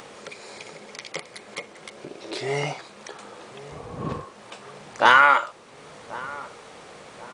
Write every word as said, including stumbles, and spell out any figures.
Okay. Ah!